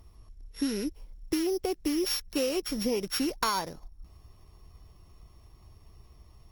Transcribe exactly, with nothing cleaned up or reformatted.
ही तीन ते तीस के एच झेड ची आर.